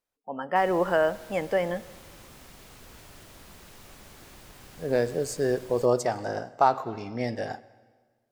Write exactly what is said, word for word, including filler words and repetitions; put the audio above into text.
我们该如何面对呢？这个就是佛陀讲的八苦里面的